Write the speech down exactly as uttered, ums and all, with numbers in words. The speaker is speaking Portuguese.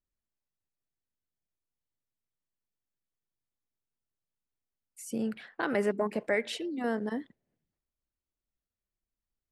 Sim. Ah, mas é bom que é pertinho, né?